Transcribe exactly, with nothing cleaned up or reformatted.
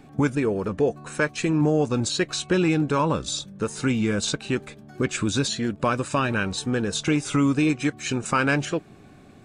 with the order book fetching more than six billion dollars. The three-year Sukuk, which was issued by the finance ministry through the Egyptian Financial